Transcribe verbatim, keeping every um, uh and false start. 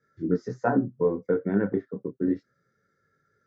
E você sabe, pô, foi a primeira vez que eu fui para os